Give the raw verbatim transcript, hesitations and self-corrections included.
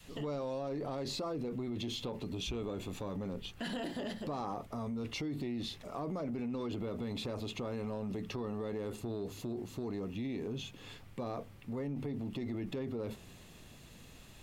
Well, I, I say that we were just stopped at the servo for five minutes. But um, the truth is, I've made a bit of noise about being South Australian on Victorian radio for forty odd years. But when people dig a bit deeper, they